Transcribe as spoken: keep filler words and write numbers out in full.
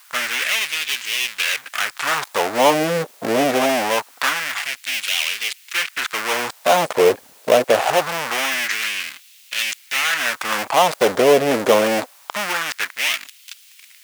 From the elevated roadbed, I passed a long, lingering look down the Happy Valley that stretches away southward like a heaven-born dream, and sigh at the impossibility of going